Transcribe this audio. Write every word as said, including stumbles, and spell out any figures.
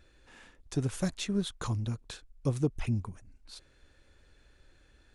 to the fatuous conduct of the penguins.